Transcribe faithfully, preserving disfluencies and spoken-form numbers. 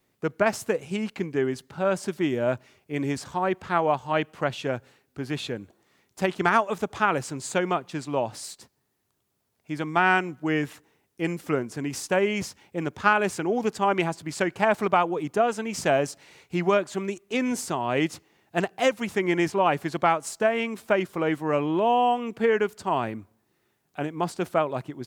The best that he can do is persevere in his high-power, high-pressure position. Take him out of the palace and so much is lost. He's a man with influence and he stays in the palace and all the time he has to be so careful about what he does and he says. He works from the inside and everything in his life is about staying faithful over a long period of time. And it must have felt like it was